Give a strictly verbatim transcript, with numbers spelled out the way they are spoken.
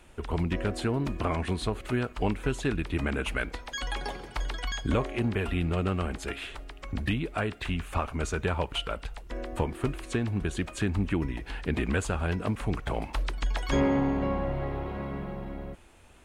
für Kommunikation, Branchensoftware und Facility Management. Login Berlin neunundneunzig, die I T-Fachmesse der Hauptstadt. Vom fünfzehnten bis siebzehnten Juni in den Messehallen am Funkturm.